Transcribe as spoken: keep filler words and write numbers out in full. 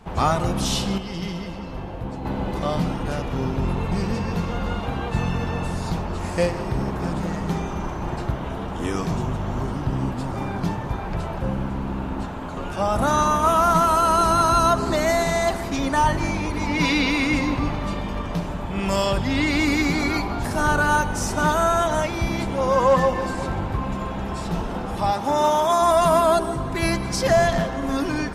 말없이 바라보는 해변의 여인 바람에 휘날리니 머리카락 사이로 황혼빛에